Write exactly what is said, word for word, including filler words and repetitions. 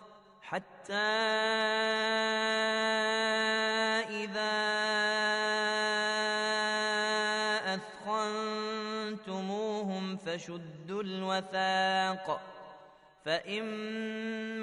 حتى إذا أثخنتموهم فشدوا الوثاق فإما